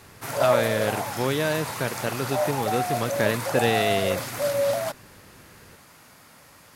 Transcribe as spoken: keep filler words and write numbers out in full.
A ver, voy a descartar los últimos dos y me voy a quedar entre